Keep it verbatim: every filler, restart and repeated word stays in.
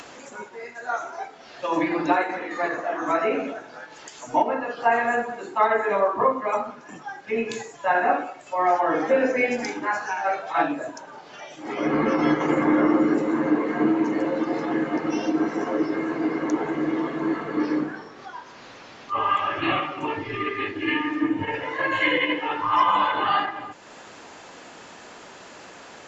So we would like to request everybody a moment of silence to start with our program. Please stand up for our Philippine National Anthem.